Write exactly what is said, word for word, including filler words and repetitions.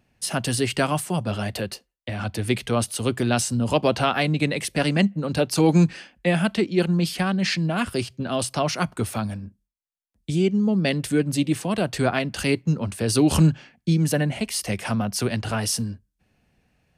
Es hatte sich darauf vorbereitet. Er hatte Victors zurückgelassene Roboter einigen Experimenten unterzogen, er hatte ihren mechanischen Nachrichtenaustausch abgefangen. Jeden Moment würden sie die Vordertür eintreten und versuchen, ihm seinen Hextech-Hammer zu entreißen.